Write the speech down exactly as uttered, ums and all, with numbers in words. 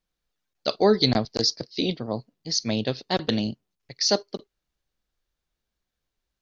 The organ of this cathedral is made of ebony, except the